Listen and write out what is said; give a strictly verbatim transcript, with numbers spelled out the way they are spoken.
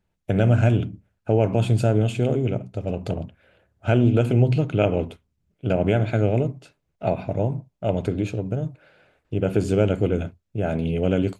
انما هل هو اربعة وعشرين ساعه بيمشي رايه؟ لا، ده غلط طبعا. هل ده في المطلق؟ لا برضه. لو بيعمل حاجه غلط او حرام او ما ترضيش ربنا، يبقى في الزباله كل ده يعني، ولا ليك